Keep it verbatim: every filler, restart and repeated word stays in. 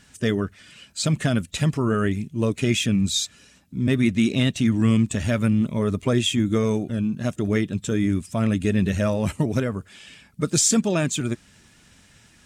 They were some kind of temporary locations, maybe the anteroom to heaven or the place you go and have to wait until you finally get into hell or whatever. But the simple answer to the